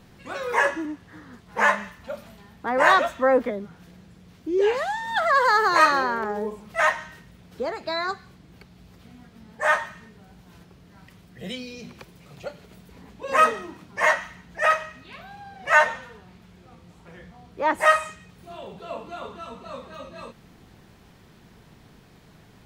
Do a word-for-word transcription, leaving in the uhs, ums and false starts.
My wrap's broken. Yes! Get it, girl. Ready? Yes. Go, go, go, go, go, go, go.